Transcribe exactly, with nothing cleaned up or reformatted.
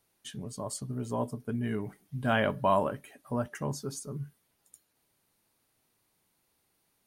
This was also the result of the new "diabolic" electoral system.